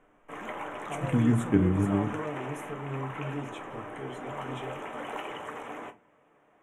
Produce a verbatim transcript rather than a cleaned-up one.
yüz kere yüz. Mümkün değil çıplak gözle ancak